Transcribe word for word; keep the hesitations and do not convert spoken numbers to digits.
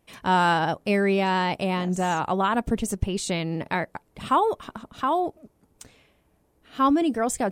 uh, area and yes. uh, a lot of participation. Are, how how how many Girl Scouts